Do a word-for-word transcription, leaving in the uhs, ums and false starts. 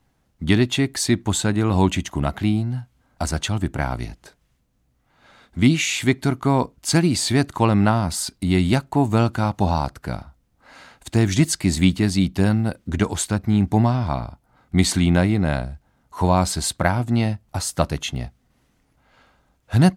Dědeček si posadil holčičku na klín a začal vyprávět. Víš, Viktorko, celý svět kolem nás je jako velká pohádka. V té vždycky zvítězí ten, kdo ostatním pomáhá, myslí na jiné, chová se správně a statečně. Hned